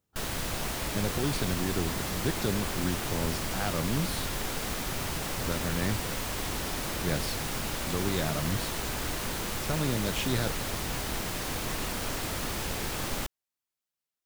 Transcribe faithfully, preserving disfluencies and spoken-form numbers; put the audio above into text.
In a police interview, the victim recalls Adams. Is that her name? Yes, Zoe Adams. Telling him that she had